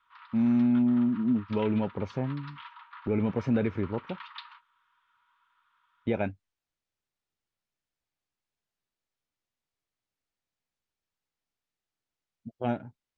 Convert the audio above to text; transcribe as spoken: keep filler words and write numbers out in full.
Hmm, dua puluh lima persen, dua puluh lima persen dari Freeport kah? Iya kan? Bukan,